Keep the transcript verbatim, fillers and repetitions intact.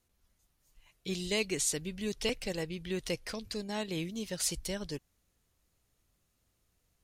Il lègue sa bibliothèque à la bibliothèque cantonale et universitaire de